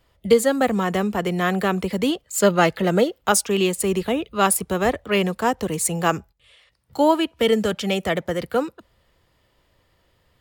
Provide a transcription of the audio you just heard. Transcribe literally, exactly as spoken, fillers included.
December மாதம் பதினான்காம் திகதி செவ்வாய்க்கிழமை. ஆஸ்திரேலிய செய்திகள் வாசிப்பவர் ரேணுகா துரைசிங்கம். கோவிட் பெருந்தொற்றினை தடுப்பதற்கும்